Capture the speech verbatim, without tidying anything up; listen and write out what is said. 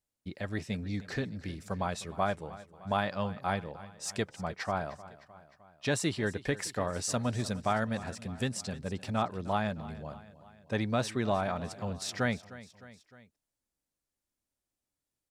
everything you couldn't be for my survival, my own idol, skipped my trial. Jesse here depicts Scar as someone whose environment has convinced him that he cannot rely on anyone, that he must rely on his own strength.